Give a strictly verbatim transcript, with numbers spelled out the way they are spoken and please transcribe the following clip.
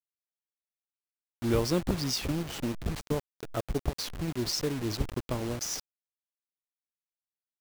Leurs impositions sont plus fortes à proportion de celles des autres paroisses.